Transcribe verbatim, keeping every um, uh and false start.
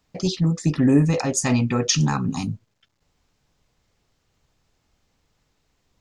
Ludwig Loewe als seinen deutschen Namen ein.